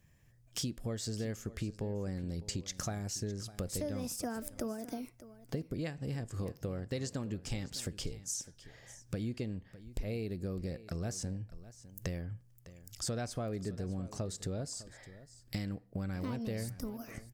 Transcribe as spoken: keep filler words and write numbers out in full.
keep horses there for people, and they teach classes, but they so don't. So they still have Thor there? They, yeah, they have Thor. They just don't do camps for kids. But you can pay to go get a lesson there. So that's why we did the one close to us. And when I went there,